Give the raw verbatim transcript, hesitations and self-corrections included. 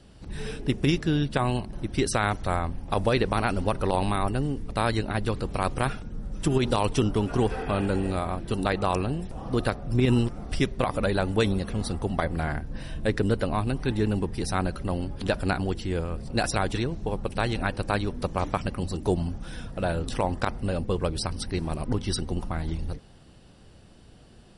ទីពីរគឺចង់ពិភាក្សាថាអ្វីដែលបានអនុវត្តកន្លងមកហ្នឹងតើយើងអាចយកទៅប្រើប្រាស់ជួយដល់ជនរងគ្រោះនិងជនដៃដល់ហ្នឹងដូចថាមានភាពប្រក្រតីឡើងវិញនៅក្នុងសង្គមបែបណាហើយគំនិតទាំងអស់ហ្នឹងគឺយើងនឹងពិភាក្សានៅក្នុងលក្ខណៈមួយជាអ្នកស្រាវជ្រាវប៉ុន្តែយើងអាចតើយកទៅប្រើប្រាស់នៅក្នុងសង្គមដែលឆ្លងកាត់នៅអំពើប្រល័យពូជសាសន៍សង្គ្រាមបានដូចជាសង្គមខ្មែរយើង